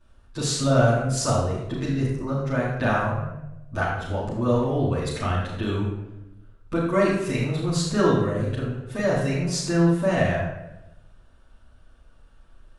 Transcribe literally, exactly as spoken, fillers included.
To slur and sully, to belittle and drag down, that was what the world always tried to do. But great things were still great, and fair things still fair.